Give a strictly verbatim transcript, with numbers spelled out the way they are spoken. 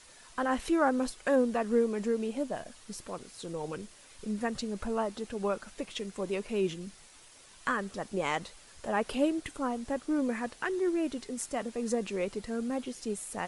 "And I fear I must own that rumour drew me hither," responded Sir Norman, inventing a polite little work of fiction for the occasion. "And let me add, that I came to find that rumour had underrated instead of exaggerated her Majesty's sad